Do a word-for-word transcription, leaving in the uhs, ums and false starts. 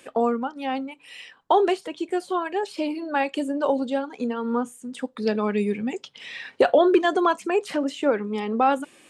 orman. Yani on beş dakika sonra şehrin merkezinde olacağına inanmazsın. Çok güzel orada yürümek. Ya on bin adım atmaya çalışıyorum yani. Bazen